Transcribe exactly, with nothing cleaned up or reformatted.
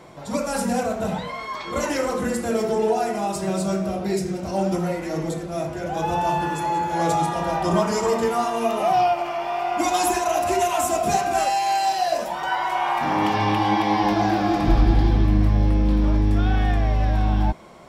Hyvät naiset ja herrat, Radio Rock risteilyyn kuuluu aina asiaa soittaa biisi nimeltä On The Radio, koska tää kertoo tapahtumista, mitkä joskus tapahtuu Radio Rockin alalla. Hyvät naiset ja herrat, kitarassa Pepe!